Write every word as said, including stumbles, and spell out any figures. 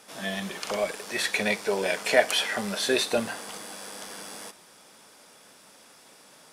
And if I disconnect all our caps from the system,